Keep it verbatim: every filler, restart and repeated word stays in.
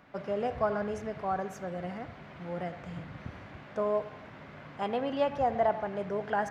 अकेले कॉलोनीज़ में कॉरल्स वगैरह हैं वो रहते हैं। तो एनिमिलिया के अंदर अपन ने दो क्लास